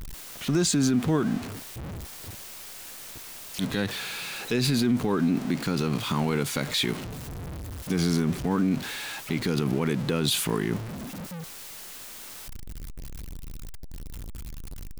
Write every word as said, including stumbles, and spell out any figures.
So this is important. Okay? This is important because of how it affects you. This is important because of what it does for you.